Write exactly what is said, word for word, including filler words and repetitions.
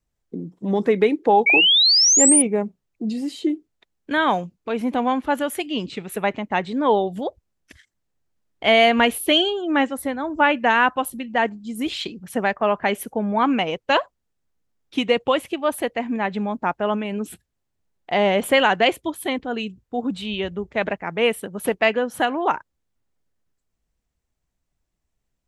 Montei bem pouco. E, amiga, desisti. Não, pois então vamos fazer o seguinte: você vai tentar de novo, é, mas sem, mas você não vai dar a possibilidade de desistir. Você vai colocar isso como uma meta, que depois que você terminar de montar pelo menos, é, sei lá, dez por cento ali por dia do quebra-cabeça, você pega o celular.